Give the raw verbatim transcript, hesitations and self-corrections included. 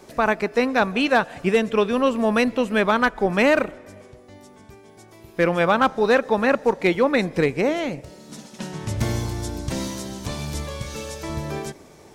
para que tengan vida y dentro de unos momentos me van a comer. Pero me van a poder comer porque yo me entregué.